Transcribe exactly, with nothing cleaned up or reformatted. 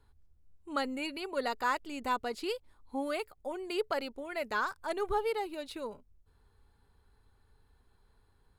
મંદિરની મુલાકાત લીધા પછી હું એક ઊંડી પરિપૂર્ણતા અનુભવી રહ્યો છું.